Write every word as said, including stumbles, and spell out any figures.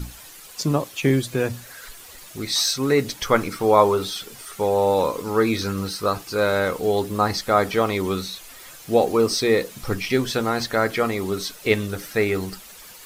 It's not Tuesday. We slid twenty-four hours for reasons that uh, old Nice Guy Johnny was, what we'll say, producer Nice Guy Johnny was in the field.